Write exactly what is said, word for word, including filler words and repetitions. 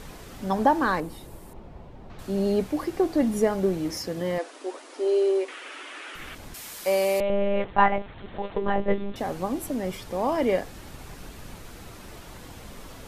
não dá mais. E por que que eu tô dizendo isso, né? Porque é, parece que quanto mais a gente avança na história,